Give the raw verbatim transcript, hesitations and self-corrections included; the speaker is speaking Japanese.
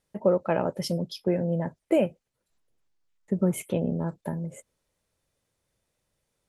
頃から私も聞くようになって、すごい好きになったんです。